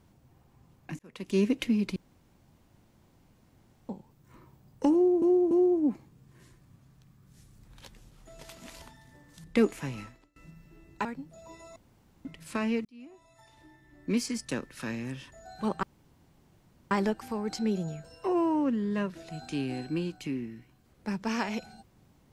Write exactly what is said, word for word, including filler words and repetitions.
I thought I gave it to you, dear. Oh. Oh. Doubtfire. Pardon? Doubtfire, dear? Missus Doubtfire. Well, I, I look forward to meeting you. Oh, lovely, dear. Me too. Bye-bye.